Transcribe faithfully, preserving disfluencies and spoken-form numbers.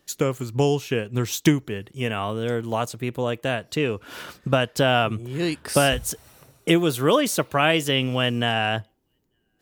stuff is bullshit and they're stupid. You know, there are lots of people like that too. But um, Yikes. But it was really surprising when uh,